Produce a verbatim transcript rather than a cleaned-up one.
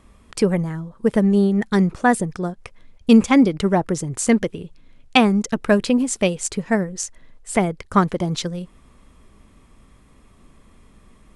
to her now with a mean, unpleasant look, intended to represent sympathy, and, approaching his face to hers, said confidentially,